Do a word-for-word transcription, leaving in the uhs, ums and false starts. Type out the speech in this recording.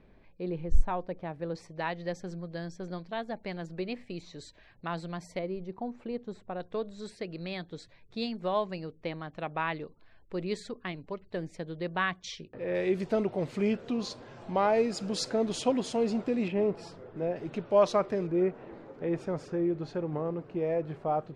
Ele ressalta que a velocidade dessas mudanças não traz apenas benefícios, mas uma série de conflitos para todos os segmentos que envolvem o tema trabalho. Por isso, a importância do debate. É, evitando conflitos, mas buscando soluções inteligentes, né, e que possam atender a esse anseio do ser humano, que é, de fato,